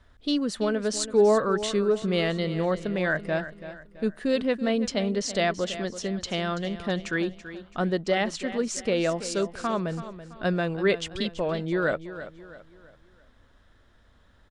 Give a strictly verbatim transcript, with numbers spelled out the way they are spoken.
He was one of a score or two of men in North America who could have maintained establishments in town and country on the dastardly scale so common among rich people in Europe.